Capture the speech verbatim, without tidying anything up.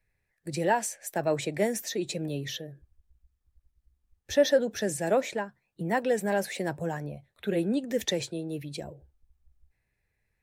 gdzie las stawał się gęstszy i ciemniejszy. Przeszedł przez zarośla i nagle znalazł się na polanie, której nigdy wcześniej nie widział.